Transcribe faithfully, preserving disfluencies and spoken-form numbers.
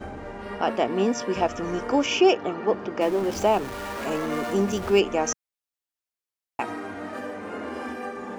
But that means we have to negotiate and work together with them and integrate their